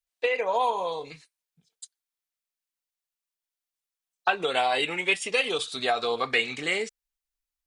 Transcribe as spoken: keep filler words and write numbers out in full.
Però, allora, in università io ho studiato, vabbè, inglese